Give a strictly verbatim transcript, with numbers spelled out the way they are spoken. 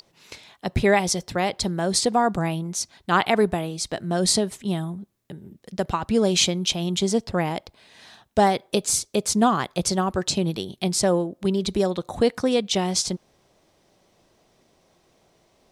appear as a threat to most of our brains, not everybody's, but most of, you know, the population, change is a threat, but it's it's not. It's an opportunity. And so we need to be able to quickly adjust and